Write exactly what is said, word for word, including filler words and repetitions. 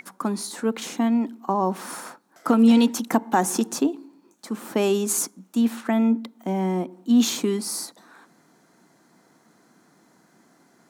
construction of community capacity to face different uh, issues